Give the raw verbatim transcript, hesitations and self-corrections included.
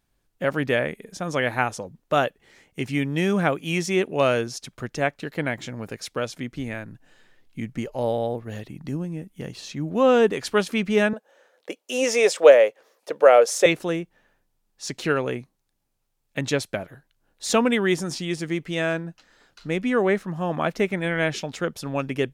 every day, it sounds like a hassle. But if you knew how easy it was to protect your connection with ExpressVPN, you'd be already doing it. Yes, you would. ExpressVPN, the easiest way to browse safely, securely, and just better. So many reasons to use a V P N. Maybe you're away from home. I've taken international trips and wanted to get